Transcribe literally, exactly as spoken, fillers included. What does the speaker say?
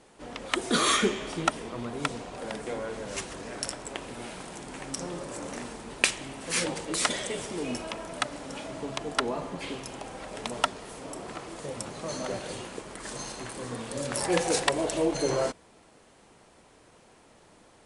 Sí, amarillo. Es un poco bajo, sí. Es el famoso auto.